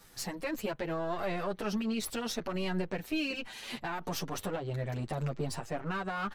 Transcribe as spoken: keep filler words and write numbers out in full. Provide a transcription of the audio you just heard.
sentencia, pero eh, otros ministros se ponían de perfil. Ah, por supuesto, la Generalitat no piensa hacer nada.